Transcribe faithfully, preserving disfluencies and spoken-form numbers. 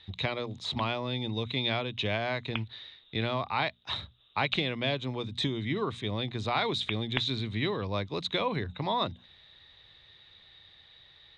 kind of smiling and looking out at Jack. And, you know, I I can't imagine what the two of you are feeling, because I was feeling just as a viewer, like, let's go here. Come on.